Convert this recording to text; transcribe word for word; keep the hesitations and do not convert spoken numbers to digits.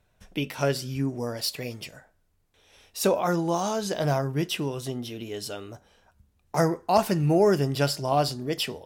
because you were a stranger. So our laws and our rituals in Judaism are often more than just laws and rituals.